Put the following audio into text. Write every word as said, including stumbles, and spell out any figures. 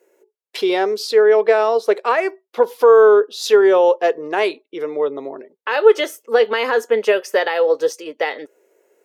P M cereal gals. Like, I prefer cereal at night even more than the morning. I would just, like, my husband jokes that I will just eat that and